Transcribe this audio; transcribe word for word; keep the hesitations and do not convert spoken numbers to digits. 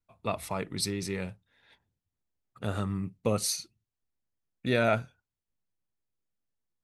that fight was easier. Um, but yeah,